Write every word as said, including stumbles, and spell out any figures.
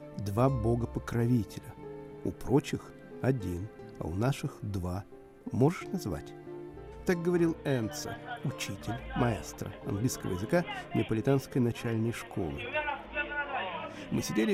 два бога-покровителя. У прочих один, а у наших два. Можешь назвать? Так говорил Энцо, учитель, маэстро английского языка неаполитанской начальной школы. Мы сидели